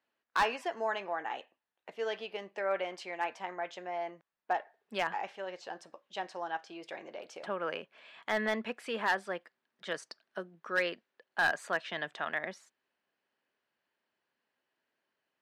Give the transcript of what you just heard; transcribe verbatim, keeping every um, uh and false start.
I use it morning or night. I feel like you can throw it into your nighttime regimen, but yeah, I feel like it's gentle, gentle enough to use during the day too. Totally. And then Pixi has like just a great uh, selection of toners.